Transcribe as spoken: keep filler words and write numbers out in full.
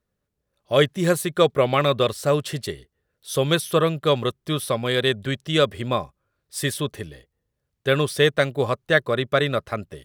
ଐତିହାସିକ ପ୍ରମାଣ ଦର୍ଶାଉଛି ଯେ ସୋମେଶ୍ୱରଙ୍କ ମୃତ୍ୟୁ ସମୟରେ ଦ୍ୱିତୀୟ ଭୀମ ଶିଶୁ ଥିଲେ, ତେଣୁ ସେ ତାଙ୍କୁ ହତ୍ୟା କରିପାରିନଥାନ୍ତେ ।